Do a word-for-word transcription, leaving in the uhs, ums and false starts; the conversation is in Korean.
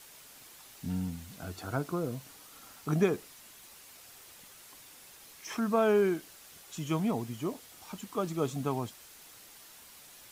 음. 아 잘할 거예요. 근데 출발 지점이 어디죠? 파주까지 가신다고 하셨